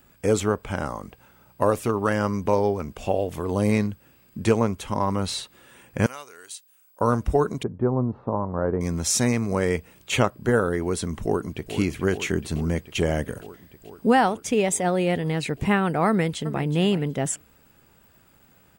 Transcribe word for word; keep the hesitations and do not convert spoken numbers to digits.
Ezra Pound, Arthur Rimbaud and Paul Verlaine, Dylan Thomas, and others are important to Dylan's songwriting in the same way Chuck Berry was important to Keith Richards and Mick Jagger. Well, T S. Eliot and Ezra Pound are mentioned by name in Des-